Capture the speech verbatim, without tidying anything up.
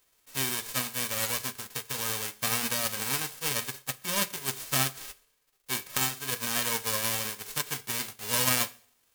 to something that I wasn't particularly fond of, and honestly, I just I feel like it was such a positive night overall, and it was such a big blowout